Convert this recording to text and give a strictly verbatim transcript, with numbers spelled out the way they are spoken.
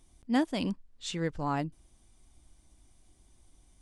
"Nothing," she replied.